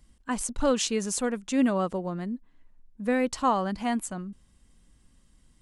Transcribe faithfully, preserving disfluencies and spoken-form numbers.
I suppose she is a sort of Juno of a woman, very tall and handsome.